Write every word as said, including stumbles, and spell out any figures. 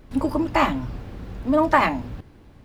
กูก็ไม่แต่งไม่ต้องแต่ง